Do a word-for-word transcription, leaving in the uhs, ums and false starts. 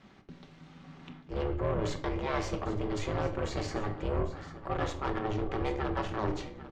L'impuls, enllaç i continuació del procés selectiu correspon a l'Ajuntament del Masroig.